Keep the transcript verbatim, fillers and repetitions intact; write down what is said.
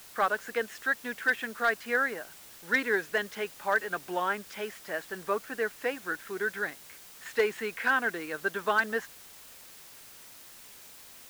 products against strict nutrition criteria. Readers then take part in a blind taste test and vote for their favorite food or drink. Stacey Connerty of the Divine Miss